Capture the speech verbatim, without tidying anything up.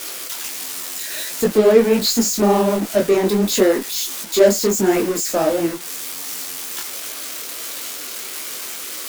The boy reached the small, abandoned church just as night was falling.